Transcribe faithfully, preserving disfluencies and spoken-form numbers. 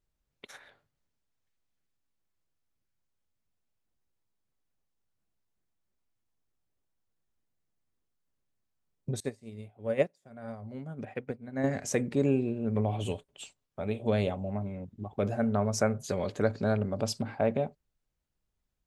بُص يا سيدي، هوايات فأنا عمومًا باحب إن أنا أسجّل ملاحظات، فدي هواية عمومًا باخدها إن هو مثلًا زي ما قُلت لك إن أنا لمّا باسمع حاجة